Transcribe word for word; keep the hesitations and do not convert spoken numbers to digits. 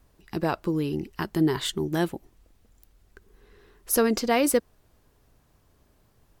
about bullying at the national level. So in today's episode,